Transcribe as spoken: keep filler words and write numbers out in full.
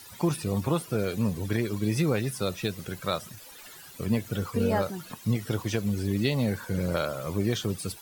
В курсе, он просто, ну, в грязи возиться вообще это прекрасно. В некоторых, в некоторых учебных заведениях вывешиваются